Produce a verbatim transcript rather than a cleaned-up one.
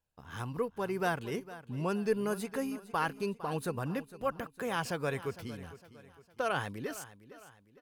हाम्रो परिवारले मन्दिर नजिकै पार्किङ पाउँछ भन्ने पटक्कै आशा गरेको थिइनँ, तर हामीले